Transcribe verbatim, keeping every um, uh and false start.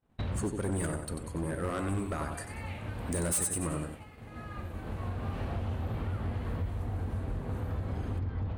Fu premiato come running back della settimana.